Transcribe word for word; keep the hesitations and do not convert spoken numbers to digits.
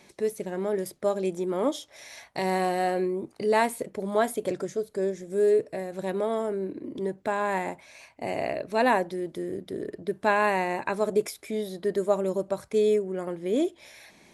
peu, c'est vraiment le sport les dimanches. Hem, là, c'est pour moi, c'est quelque chose que je veux, heu, vraiment, mmh, ne pas, heu heu, voilà, de de de de pas, heu, avoir d'excuses de devoir le reporter ou l'enlever.